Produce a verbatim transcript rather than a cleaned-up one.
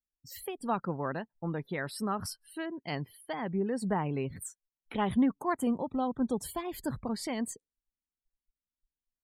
Fit wakker worden, omdat je er 's nachts fun en fabulous bij ligt. Krijg nu korting oplopend tot vijftig procent